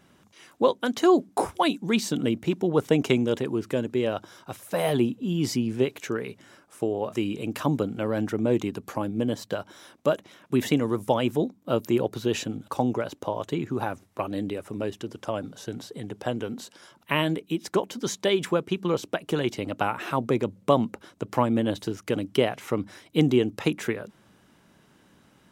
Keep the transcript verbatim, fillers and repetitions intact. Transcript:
Well, until quite recently, people were thinking that it was going to be a, a fairly easy victory for the incumbent Narendra Modi, the Prime Minister. But we've seen a revival of the opposition Congress Party, who have run India for most of the time since independence. And it's got to the stage where people are speculating about how big a bump the Prime Minister is going to get from Indian Patriot.